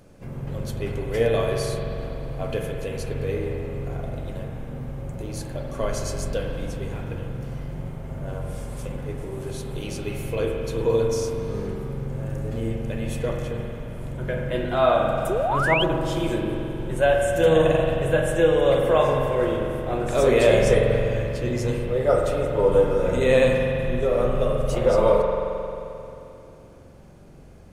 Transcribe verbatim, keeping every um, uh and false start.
Once people realise how different things can be, uh, you know, these crises don't need to be happening. Uh, I think people will just easily float towards uh, the new, a new structure. Okay. And uh, on the topic of cheesing, is that still is that still a problem for you? On the oh yeah, cheesing. cheesing. Well, you got the cheese board over there. Yeah. You got a lot of cheese. You got a lot.